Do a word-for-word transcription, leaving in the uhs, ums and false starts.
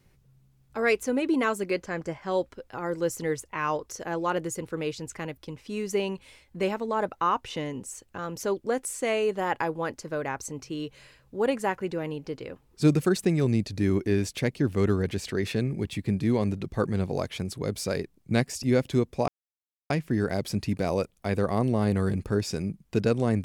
All right, so maybe now's a good time to help our listeners out. A lot of this information is kind of confusing. They have a lot of options. Um, so let's say that I want to vote absentee. What exactly do I need to do? So the first thing you'll need to do is check your voter registration, which you can do on the Department of Elections website. Next, you have to apply for your absentee ballot, either online or in person. The deadline